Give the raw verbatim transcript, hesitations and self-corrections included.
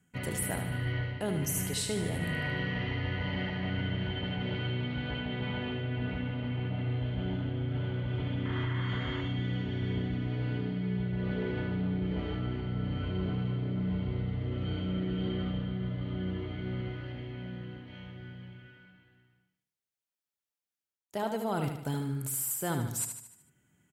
Önsketjejen. Det hade varit den sämst